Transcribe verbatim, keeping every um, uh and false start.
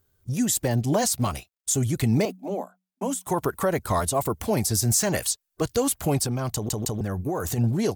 You spend less money, so you can make more. Most corporate credit cards offer points as incentives, but those points amount to, to, to their worth in real